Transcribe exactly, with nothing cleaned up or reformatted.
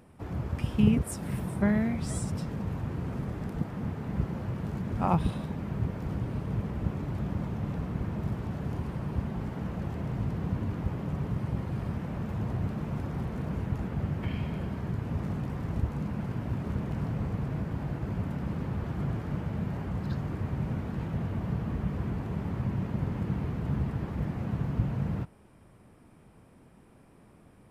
Pete's first. Oh.